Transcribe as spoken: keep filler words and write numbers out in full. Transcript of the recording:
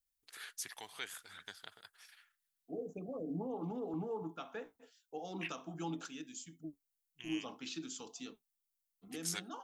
C'est le contraire. Oui, c'est vrai. Nous, nous, nous, on nous tapait, on nous tapait ou bien on nous criait dessus pour, pour nous empêcher de sortir. Mais Exact. maintenant,